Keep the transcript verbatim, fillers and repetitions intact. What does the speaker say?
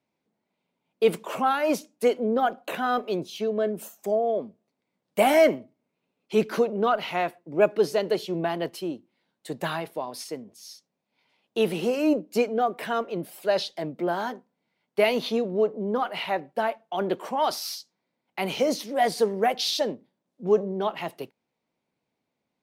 If Christ did not come in human form, then He could not have represented humanity to die for our sins. If He did not come in flesh and blood, then He would not have died on the cross, and His resurrection would not have taken.